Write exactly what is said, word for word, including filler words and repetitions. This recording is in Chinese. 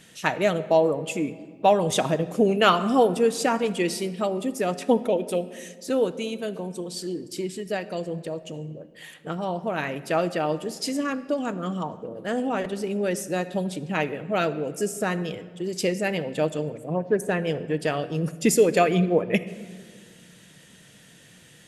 海量的包容去包容小孩的哭闹，然后我就下定决心，好，我就只要教高中。所以我第一份工作是其实是在高中教中文，然后后来教一教，就是其实还都还蛮好的，但是后来就是因为实在通勤太远，后来我这三年就是前三年我教中文，然后这三年我就教英，其实我教英文欸。